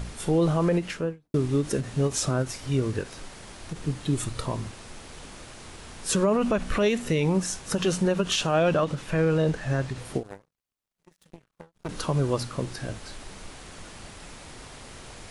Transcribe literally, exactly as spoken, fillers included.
Fool, how many treasures the woods and hillsides yielded. That would do for Tom. Surrounded by playthings, such as never child out of fairyland had before, Tommy was content.